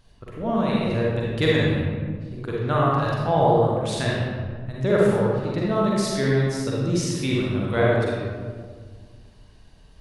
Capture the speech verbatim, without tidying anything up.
But why it had been given him, he could not at all understand, and therefore he did not experience the least feeling of gratitude.